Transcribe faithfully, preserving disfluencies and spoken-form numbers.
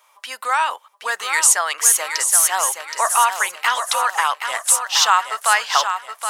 you grow. Whether you're selling scented soap or offering outdoor outfits, Shopify helps.